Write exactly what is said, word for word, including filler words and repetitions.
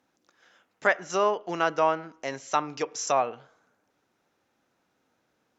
Pretzel Unadon and Samgyeopsal